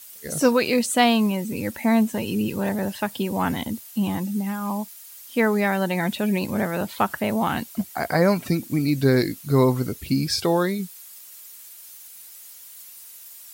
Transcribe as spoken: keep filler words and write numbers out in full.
So what you're saying is that your parents let you eat whatever the fuck you wanted, and now here we are letting our children eat whatever the fuck they want. I, I don't think we need to go over the pee story.